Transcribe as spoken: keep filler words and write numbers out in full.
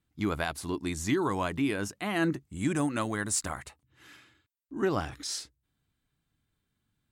You have absolutely zero ideas and you don't know where to start. Relax.